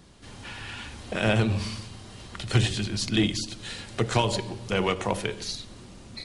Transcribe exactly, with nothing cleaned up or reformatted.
um, to put it at its least, because it, there were profits.